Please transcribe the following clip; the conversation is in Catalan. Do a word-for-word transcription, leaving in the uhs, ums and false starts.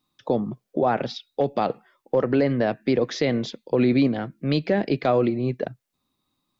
com quars, òpal, hornblenda, piroxens, olivina, mica i caolinita.